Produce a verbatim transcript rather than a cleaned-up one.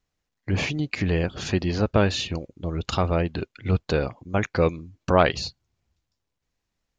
Le funiculaire fait des apparitions dans le travail de l'auteur Malcolm Price.